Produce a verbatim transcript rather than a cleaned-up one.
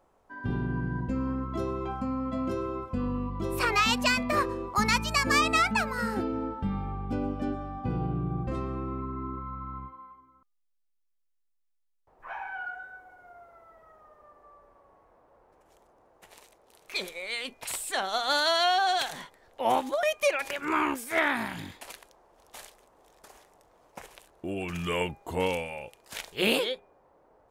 さなえちゃんと同じ名前なんだもん。くっそー、覚えてろでもんす。おなか。え？